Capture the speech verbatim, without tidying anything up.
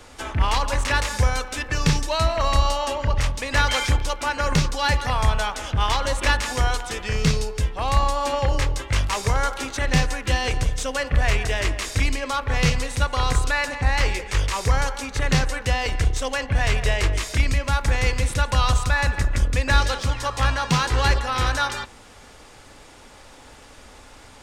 I always got work to do. Whoa, me now go choke up on a rude boy corner. I always got work to do. Oh, I work each and every day. So when payday, give me my pay, Mister Bossman. Hey, I work each and every day. So when payday, give me my pay, Mister Bossman. Me now go choke up on a bad boy corner.